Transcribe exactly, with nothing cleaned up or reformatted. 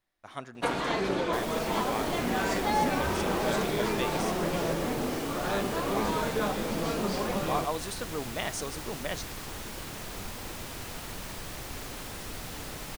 one hundred fifty kilograms I, I was just a real mess. I was a real mess.